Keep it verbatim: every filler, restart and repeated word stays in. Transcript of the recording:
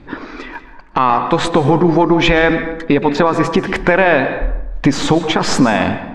A to z toho důvodu, že je potřeba zjistit, které ty současné